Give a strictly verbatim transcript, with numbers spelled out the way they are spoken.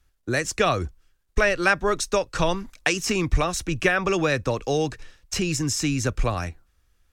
Let's go. Play at ladbrokes dot com, eighteen plus, be gamble aware dot org. T's and C's apply.